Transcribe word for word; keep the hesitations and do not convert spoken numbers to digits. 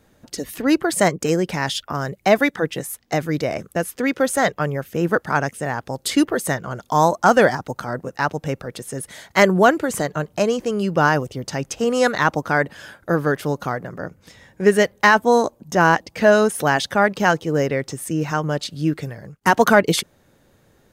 to three percent daily cash on every purchase every day. That's three percent on your favorite products at Apple, two percent on all other Apple Card with Apple Pay purchases, and one percent on anything you buy with your titanium Apple Card or virtual card number. Visit apple.co slash card calculator to see how much you can earn. Apple Card issue.